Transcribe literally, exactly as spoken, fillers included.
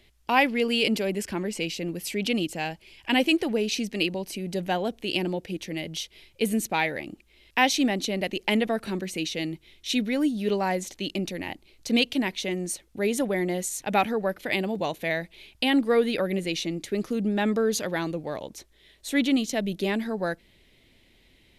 I really enjoyed this conversation with Srijanita, and I think the way she's been able to develop the animal patronage is inspiring. As she mentioned at the end of our conversation, she really utilized the internet to make connections, raise awareness about her work for animal welfare, and grow the organization to include members around the world. Srijanita began her work